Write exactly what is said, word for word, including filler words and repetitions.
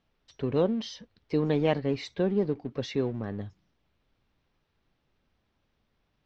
Els turons té una llarga història d'ocupació humana.